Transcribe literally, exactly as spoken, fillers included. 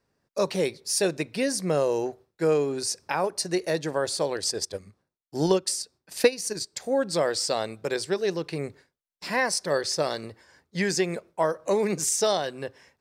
Okay, so the gizmo goes out to the edge of our solar system, looks, faces towards our sun, but is really looking past our sun, using our own sun